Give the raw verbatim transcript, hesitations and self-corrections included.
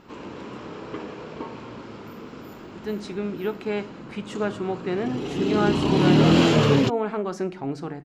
지금 이렇게 귀추가 주목되는 중요한 순간에 행동을 한 것은 경솔했다.